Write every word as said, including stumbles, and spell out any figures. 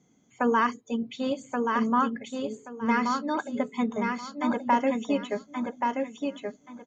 for lasting peace, for lasting democracy, peace, national independence, and a better future, and a better future, and a